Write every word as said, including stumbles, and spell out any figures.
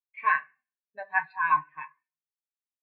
ค่ะนาตาชาค่ะ